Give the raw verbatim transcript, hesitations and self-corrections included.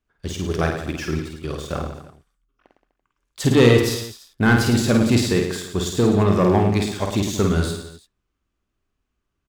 as you would like to be treated yourself. To date, nineteen seventy-six was still one of the longest, hottest summers